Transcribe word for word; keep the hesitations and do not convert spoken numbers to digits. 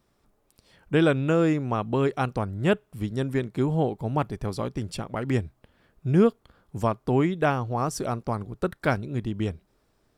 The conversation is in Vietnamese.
Đây là nơi mà bơi an toàn nhất vì nhân viên cứu hộ có mặt để theo dõi tình trạng bãi biển, nước và tối đa hóa sự an toàn của tất cả những người đi biển.